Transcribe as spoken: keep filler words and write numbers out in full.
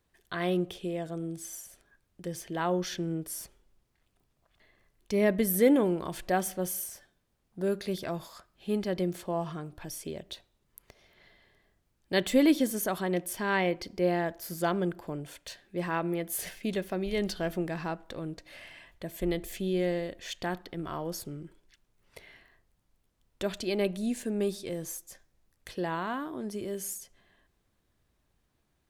Einkehrens, des Lauschens, der Besinnung auf das, was wirklich auch hinter dem Vorhang passiert. Natürlich ist es auch eine Zeit der Zusammenkunft. Wir haben jetzt viele Familientreffen gehabt und da findet viel statt im Außen. Doch die Energie für mich ist klar und sie ist